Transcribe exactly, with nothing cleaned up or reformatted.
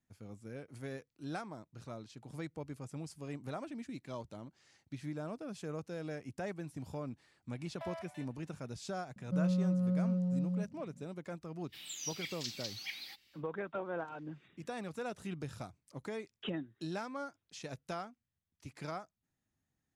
הספר הזה, ולמה בכלל שכוכבי פופ יפרסמו ספרים, ולמה שמישהו יקרא אותם, בשביל לענות על השאלות האלה, איתי בן שמחון, מגיש הפודקאסטים הברית החדשה, הקרדשיאנס, וגם זינוק לאתמול, אצלנו בכאן תרבות. בוקר טוב, איתי. בוקר טוב אלעד. איתי, אני רוצה להתחיל בך, אוקיי? כן. למה שאתה תקרא